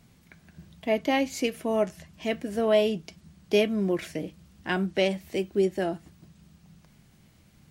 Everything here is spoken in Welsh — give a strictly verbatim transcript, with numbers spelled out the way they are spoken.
Rhedais i ffwrdd heb ddweud dim wrthi am beth ddigwyddodd.